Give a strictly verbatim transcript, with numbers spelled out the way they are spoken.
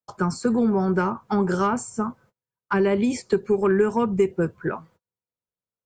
un second mandat en grâce à la Liste pour l'Europe des peuples.